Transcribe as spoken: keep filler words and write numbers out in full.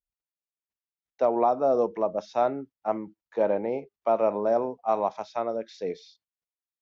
Teulada a doble vessant amb carener paral·lel a la façana d'accés.